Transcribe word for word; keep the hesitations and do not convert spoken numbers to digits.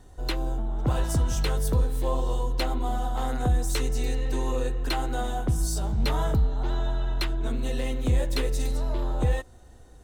Пальцем жмет свой фоллоу дама, она сидит у экрана сама. Но мне лень ей ответить.